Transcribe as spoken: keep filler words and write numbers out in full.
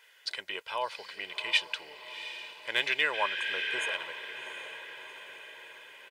This can be a powerful communication tool. An engineer wanted to make this animation.